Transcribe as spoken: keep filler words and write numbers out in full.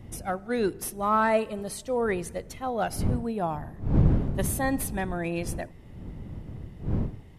Our roots lie in the stories that tell us who we are, the sense memories that